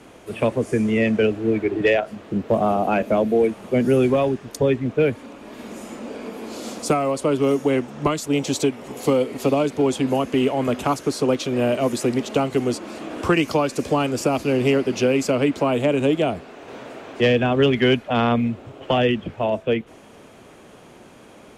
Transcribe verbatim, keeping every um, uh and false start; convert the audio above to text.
the chocolates in the end, but it was a really good hit out, and some uh, A F L boys went really well, which is pleasing too. So I suppose we're, we're mostly interested for, for those boys who might be on the cusp of selection. Uh, obviously, Mitch Duncan was pretty close to playing this afternoon here at the G, so he played. How did he go? Yeah, no, really good. Um, played, oh, I think,